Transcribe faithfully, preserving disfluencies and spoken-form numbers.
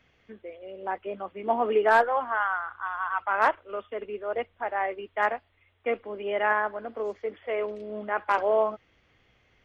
en la que nos vimos obligados a, a apagar los servidores para evitar que pudiera, bueno, producirse un apagón